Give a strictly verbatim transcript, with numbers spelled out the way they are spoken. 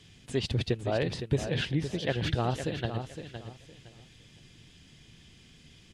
sich durch den Wald, bis er schließlich eine Straße in eine